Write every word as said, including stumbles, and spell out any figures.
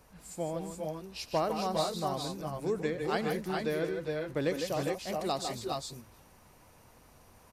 Von, von Sparmaßnahmen wurde ein Drittel der Belegschaft entlassen.